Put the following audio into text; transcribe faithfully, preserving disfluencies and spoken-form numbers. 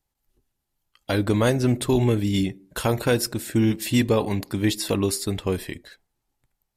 Allgemeinsymptome wie Krankheitsgefühl, Fieber und Gewichtsverlust sind häufig.